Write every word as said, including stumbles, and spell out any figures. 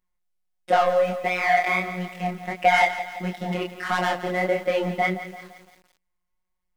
always there, and we can forget, we can get caught up in other things, and